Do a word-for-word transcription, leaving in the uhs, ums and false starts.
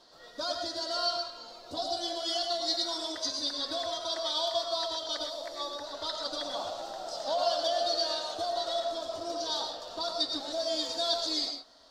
Dajcie dala, pozdravimo jednog jedinog učesnika. Dobra borba, oba dva borba, baka dobra. Ovo je medalja, dobar otpor pruža Patriću koji znači